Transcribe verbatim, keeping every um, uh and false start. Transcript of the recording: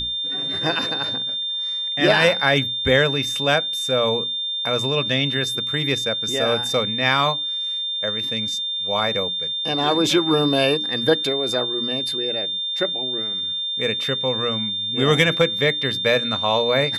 And yeah. I, I barely slept, so I was a little dangerous the previous episode. Yeah. So now everything's wide open. And I was your roommate, and Victor was our roommate, so we had a triple room. We had a triple room. Yeah. We were going to put Victor's bed in the hallway,